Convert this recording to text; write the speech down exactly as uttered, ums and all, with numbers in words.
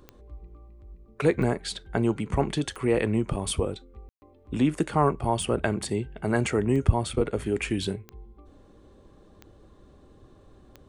Click Next and you'll be prompted to create a new password. Leave the current password empty and enter a new password of your choosing.